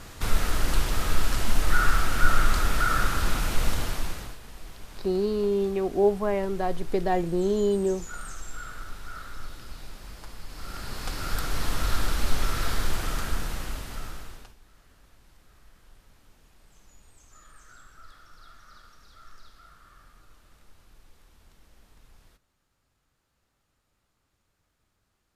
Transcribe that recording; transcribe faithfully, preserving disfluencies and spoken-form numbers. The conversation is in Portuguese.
Ou vai andar de pedalinho.